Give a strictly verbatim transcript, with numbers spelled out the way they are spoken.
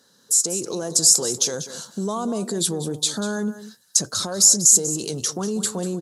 state legislature, lawmakers will return to Carson City in twenty twenty